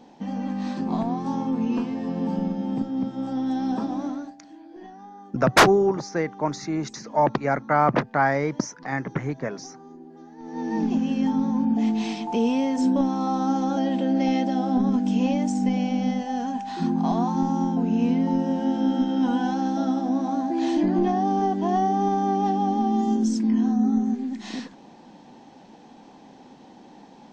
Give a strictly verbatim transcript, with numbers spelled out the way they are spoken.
The full set consists of aircraft types and vehicles.